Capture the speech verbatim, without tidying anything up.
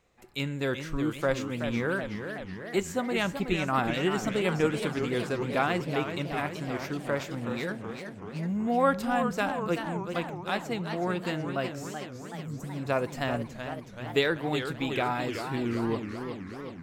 in their in true their freshman, freshman year, year, it's somebody it's I'm keeping an eye on. It is something I've noticed over the years that when guys make impacts in their true freshman year, more times out, like, like I'd say more than like times out of ten, they're going to be guys who